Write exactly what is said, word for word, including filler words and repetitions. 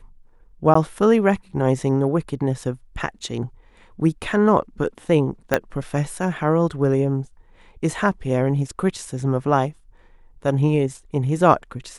While fully recognizing the wickedness of patching, we cannot but think that Professor Harold Williams is happier in his criticism of life than he is in his art criticism.